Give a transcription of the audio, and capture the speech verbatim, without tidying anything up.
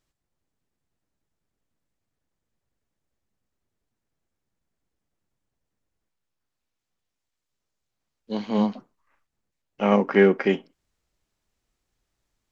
Ujú. Ah, ok, ok.